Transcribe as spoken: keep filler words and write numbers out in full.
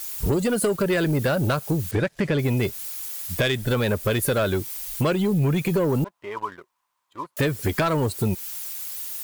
భోజన సౌకర్యాల మీద నాకు విరక్తి కలిగింది. దరిద్రమైన పరిసరాలు మరియు మురికిగా ఉన్న టేబుళ్లు చూస్తే వికారం వస్తుంది.